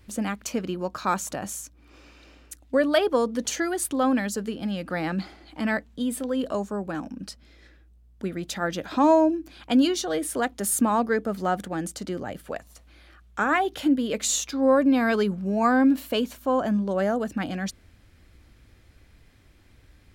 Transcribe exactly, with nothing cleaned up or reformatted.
an activity will cost us. We're labeled the truest loners of the Enneagram and are easily overwhelmed. We recharge at home and usually select a small group of loved ones to do life with. I can be extraordinarily warm, faithful, and loyal with my inner